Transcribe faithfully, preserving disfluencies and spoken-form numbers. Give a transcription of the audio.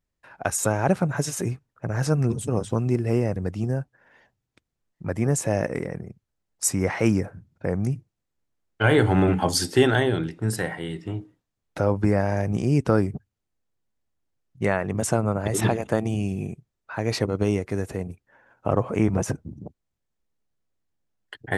بس عارف انا حاسس ايه؟ انا حاسس ان الاقصر واسوان دي اللي هي يعني مدينه مدينه سا يعني سياحيه، فاهمني؟ ايوه هما محافظتين، ايوه الاتنين سياحيتين. طب يعني ايه طيب؟ يعني مثلا انا عايز حاجه تاني، حاجه شبابيه كده تاني، اروح ايه مثلا؟